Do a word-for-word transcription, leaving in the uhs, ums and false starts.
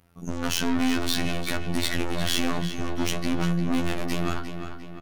No s'hauria de seguir cap discriminació positiva ni negativa.